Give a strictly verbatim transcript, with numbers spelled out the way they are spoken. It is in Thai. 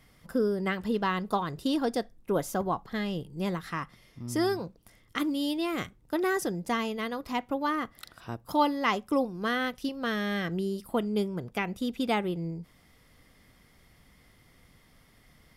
คือนางพยาบาลก่อนที่เขาจะตรวจสวอปให้เนี่ยแหละค่ะซึ่งอันนี้เนี่ยก็น่าสนใจนะน้องแท็ดเพราะว่า ค, คนหลายกลุ่มมากที่มามีคนหนึ่งเหมือนกันที่พี่ดาริน